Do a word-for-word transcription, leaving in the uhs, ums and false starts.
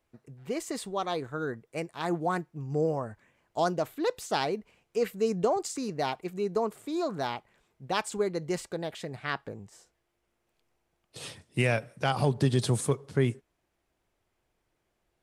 This is what I heard, and I want more. On the flip side, if they don't see that, if they don't feel that, that's where the disconnection happens. Yeah, that whole digital footprint